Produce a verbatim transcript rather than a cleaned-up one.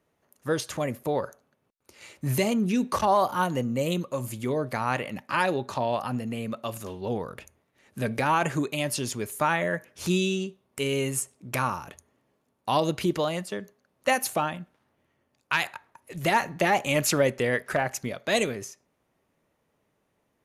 Verse twenty-four. Then you call on the name of your God, and I will call on the name of the Lord. The God who answers with fire, he is God. All the people answered, that's fine. I that that answer right there, it cracks me up. But anyways,